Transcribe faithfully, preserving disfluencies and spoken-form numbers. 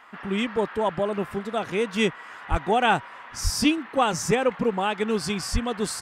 Concluir, botou a bola no fundo da rede. Agora cinco a zero para o Magnus em cima do